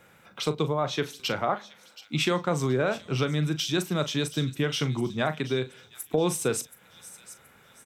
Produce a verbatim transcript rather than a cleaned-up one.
kształtowała się w Czechach i się okazuje, że między trzydziestym a trzydziestym pierwszym grudnia, kiedy w Polsce